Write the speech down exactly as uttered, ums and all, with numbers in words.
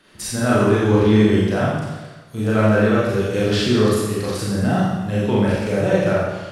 Zena lore gorri beita, hori dela landare bat erreskiro etortzen dena, nahiko merkea da, eta